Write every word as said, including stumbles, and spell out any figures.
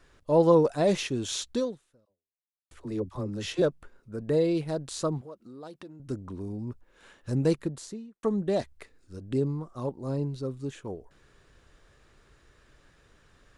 Although ashes still fell upon the ship, the day had somewhat lightened the gloom, and they could see from deck the dim outlines of the shore.